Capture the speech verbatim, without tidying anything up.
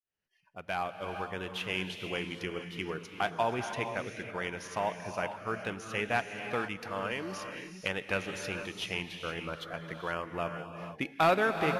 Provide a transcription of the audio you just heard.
about, oh, we're going to change the way we deal with keywords. I always take that with a grain of salt because I've heard them say that thirty times and it doesn't seem to change very much at the ground level. The other big